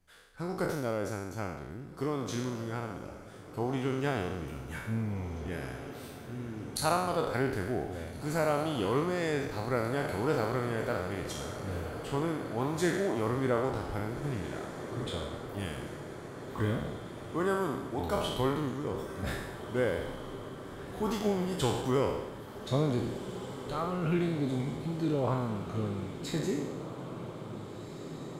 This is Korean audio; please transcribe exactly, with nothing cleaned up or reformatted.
한국 같은 나라에 사는 사람은 그런 질문 중에 하나입니다. 겨울이 좋냐, 여름이 좋냐. 음. 예. 음, 사람마다 다를 테고 네. 그 사람이 여름에 답을 하느냐, 겨울에 답을 하느냐에 따라 다르겠지만 네. 저는 언제고 여름이라고 답하는 편입니다. 그렇죠. 예. 그래요? 왜냐면 옷값이 덜 들고요. 네. 코디 고민이 적고요. 저는 이제 땀을 흘리는 게 좀 힘들어하는 그런 체질?